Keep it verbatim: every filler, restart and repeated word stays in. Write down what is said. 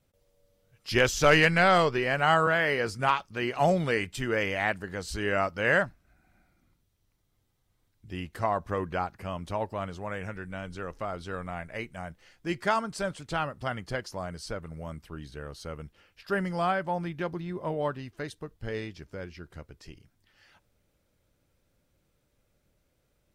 Just so you know, the N R A is not the only two A advocacy out there. The car pro dot com talk line is one eight hundred nine oh five oh nine eight nine. The Common Sense Retirement Planning text line is seven one three oh seven. Streaming live on the W O R D Facebook page if that is your cup of tea.